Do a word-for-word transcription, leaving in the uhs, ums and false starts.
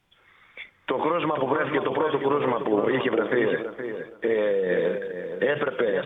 Το κρούσμα που βρέθηκε, το πρώτο κρούσμα που είχε βρεθεί, ε, έπρεπε